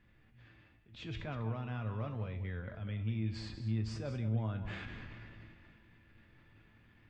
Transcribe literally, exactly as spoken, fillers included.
It's just kind of run out of runway here. I mean, he's he is seventy-one.